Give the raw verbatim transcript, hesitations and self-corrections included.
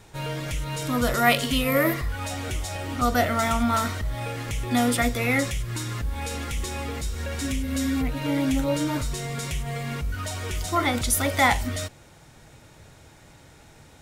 A little bit right here. A little bit around my nose right there. And right here in the middle of my forehead, just like that.